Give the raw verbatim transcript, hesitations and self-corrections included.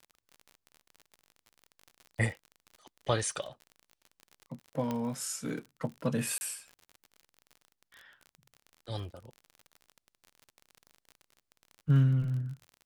え、カッパですか？カッパス、カッパです。なんだろう。うーん。